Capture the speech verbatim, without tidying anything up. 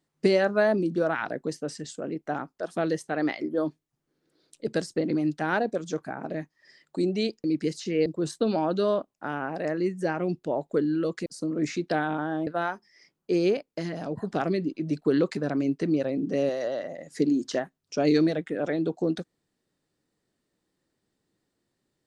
per migliorare questa sessualità, per farle stare meglio e per sperimentare, per giocare. Quindi mi piace in questo modo a realizzare un po' quello che sono riuscita a e eh, a occuparmi di, di quello che veramente mi rende felice. Cioè io mi re- rendo conto